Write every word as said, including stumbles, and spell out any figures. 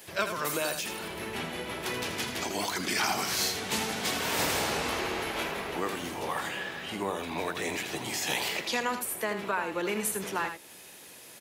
ever imagine. The wall can be ours. Whoever you are, you are in more danger than you think. I cannot stand by while innocent lives